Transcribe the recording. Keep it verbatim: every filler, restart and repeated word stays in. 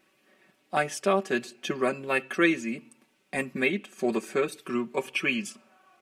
I started to run like crazy and made for the first group of trees.